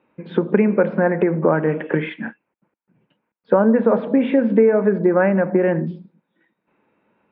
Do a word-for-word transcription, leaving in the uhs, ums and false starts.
Supreme Personality of Godhead, Krishna. So on this auspicious day of his divine appearance,